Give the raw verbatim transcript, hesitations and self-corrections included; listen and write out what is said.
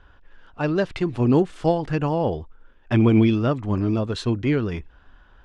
I left him for no fault at all, and when we loved one another so dearly,